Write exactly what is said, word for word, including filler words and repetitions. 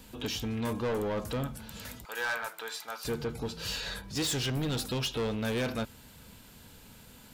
точно многовато. Реально, то есть на цветокус. Здесь уже минус то, что, наверное,